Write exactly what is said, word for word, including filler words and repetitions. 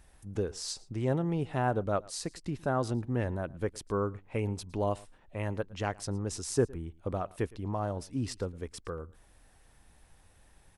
This, the enemy had about sixty thousand men at Vicksburg, Haynes Bluff, and at Jackson, Mississippi, about fifty miles east of Vicksburg.